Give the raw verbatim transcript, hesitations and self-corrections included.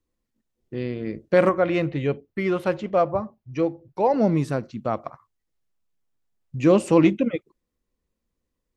Eh, perro caliente, yo pido salchipapa, yo como mi salchipapa. Yo solito me...